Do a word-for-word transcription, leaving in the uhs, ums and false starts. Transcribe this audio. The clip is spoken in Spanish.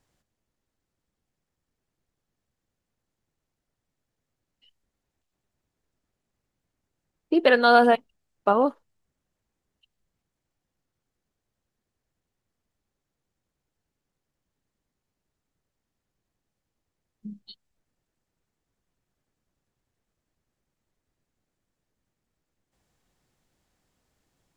Sí, pero no vas a para vos.